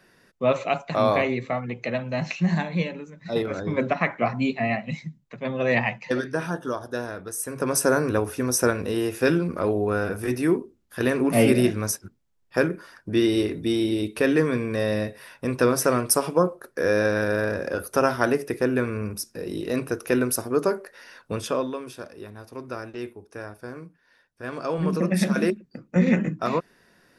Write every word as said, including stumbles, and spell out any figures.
واقف افتح اه مكيف واعمل الكلام ده. لا، هي لازم ايوه لازم ايوه. بتضحك لوحديها يعني. انت فاهم غير اي حاجه. هي بتضحك لوحدها، بس انت مثلا لو في مثلا ايه فيلم او آه، فيديو، خلينا نقول في ايوه، ريل مثلا، حلو، بي بيتكلم ان آه، انت مثلا صاحبك اه اقترح عليك تكلم، انت تكلم صاحبتك، وان شاء الله مش ه- يعني هترد عليك وبتاع، فاهم؟ فاهم اول ما تردش عليك اهو،